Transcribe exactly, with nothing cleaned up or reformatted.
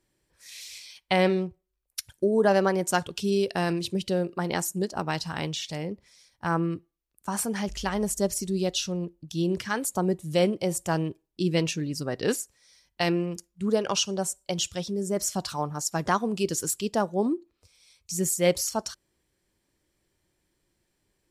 Ähm, oder wenn man jetzt sagt, okay, ähm, ich möchte meinen ersten Mitarbeiter einstellen, ähm, was sind halt kleine Steps, die du jetzt schon gehen kannst, damit, wenn es dann eventually soweit ist, ähm, du dann auch schon das entsprechende Selbstvertrauen hast, weil darum geht es. Es geht darum, dieses Selbstvertrauen